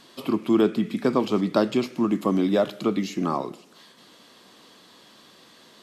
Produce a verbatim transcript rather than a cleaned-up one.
L'estructura típica dels habitatges plurifamiliars tradicionals.